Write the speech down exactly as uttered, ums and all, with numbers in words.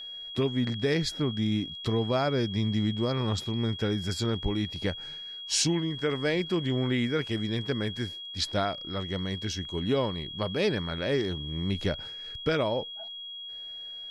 trovi il destro di trovare, di individuare una strumentalizzazione politica sull'intervento di un leader che evidentemente ti sta largamente sui coglioni. Va bene, ma lei mica, però